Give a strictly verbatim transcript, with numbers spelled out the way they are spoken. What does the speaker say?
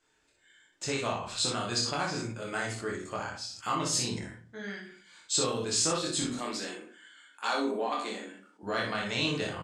take off. So now this class is a ninth grade class. I'm a senior. Mm. So the substitute comes in. I would walk in, write my name down.